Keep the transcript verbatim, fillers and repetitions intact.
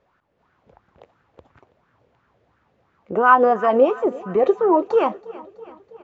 главное заметить сберзвуки